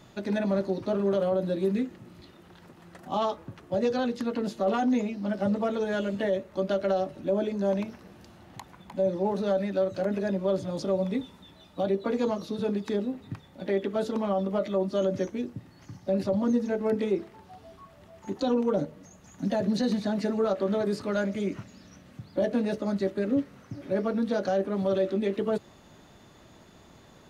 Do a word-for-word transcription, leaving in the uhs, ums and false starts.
కింద మనకు ఉత్తర్వులు కూడా రావడం జరిగింది. ఆ పది ఎకరాలు ఇచ్చినటువంటి స్థలాన్ని మనకు అందుబాటులో చేయాలంటే కొంత అక్కడ లెవెలింగ్ కానీ రోడ్స్ కానీ కరెంట్ కానీ ఇవ్వాల్సిన అవసరం ఉంది. వారు ఇప్పటికే మాకు సూచనలు ఇచ్చారు, అంటే ఎట్టి పరిస్థితుల్లో మనం అందుబాటులో ఉంచాలని చెప్పి దానికి సంబంధించినటువంటి ఉత్తర్వులు కూడా అంటే అడ్మినిస్ట్రేషన్ శాంక్షన్ కూడా తొందరగా తీసుకోవడానికి ప్రయత్నం చేస్తామని చెప్పారు. రేపటి నుంచి ఆ కార్యక్రమం మొదలవుతుంది. ఎట్టి పరిస్థితుల్లో